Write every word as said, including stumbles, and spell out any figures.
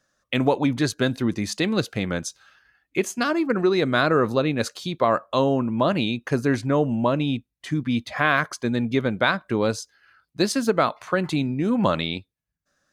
And what we've just been through with these stimulus payments, it's not even really a matter of letting us keep our own money because there's no money to be taxed and then given back to us. This is about printing new money